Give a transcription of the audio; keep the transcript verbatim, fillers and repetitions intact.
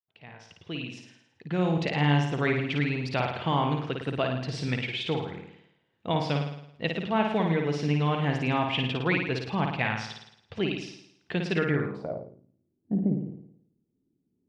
Please go to as the raven dreams dot com and click the button to submit your story. Also, if the platform you're listening on has the option to rate this podcast, please consider doing so. And thank you.